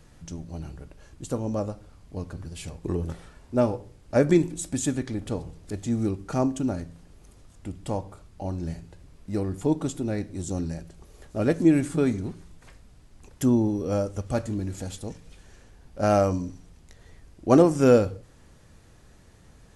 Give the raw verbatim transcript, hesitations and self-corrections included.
to one hundred. Mister Mwambadha, welcome to the show. Hello. Now, I've been specifically told that you will come tonight to talk on land. Your focus tonight is on land. Now, let me refer you to uh, the party manifesto. Um, one of the